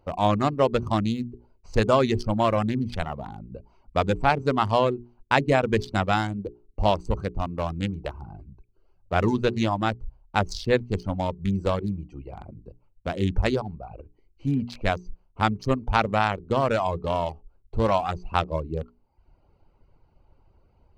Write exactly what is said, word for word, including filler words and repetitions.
و آنان را بخوانید صدای شما را نمیشنوند و به فرض محال اگر بشنوند پاسختان را نمیدهند و روز قیامت از شرک شما بیزاری میجویند. و ای پیامبر، هیچ کس همچون پروردگار آگاه تو را از حقایق